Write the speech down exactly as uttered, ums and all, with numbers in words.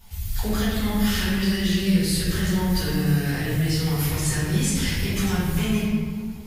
Concrètement, un usager se présente à une maison en France Service et pour un bénéfice